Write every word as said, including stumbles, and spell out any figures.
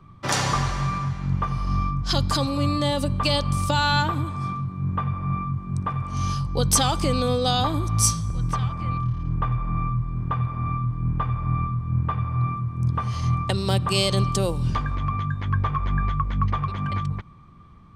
How come we never get far? We're talking a lot. We're talking. Am I getting through?